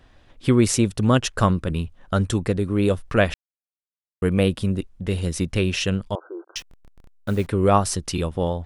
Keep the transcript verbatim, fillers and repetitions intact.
He received much company and took a degree of pleasure, remaking the, the hesitation of each and the curiosity of all.